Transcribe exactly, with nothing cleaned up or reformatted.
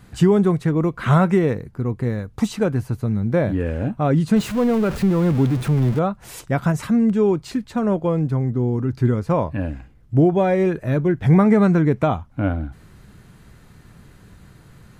지원 정책으로 강하게 그렇게 푸시가 됐었었는데 예. 아, 이천십오 년 같은 경우에 모디 총리가 약 한 삼조 칠천억 원 정도를 들여서 예. 모바일 앱을 백만 개 만들겠다. 예.